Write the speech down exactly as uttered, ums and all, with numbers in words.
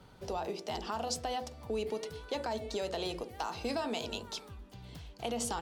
Tuo yhteen harrastajat, huiput ja kaikki, joita liikuttaa hyvä meininki. Edessä on